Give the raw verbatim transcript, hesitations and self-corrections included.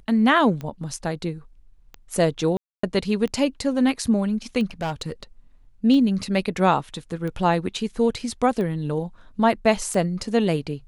And now what must I do? Sir George said that he would take till the next morning to think about it, meaning to make a draft of the reply which he thought his brother-in-law might best send to the lady.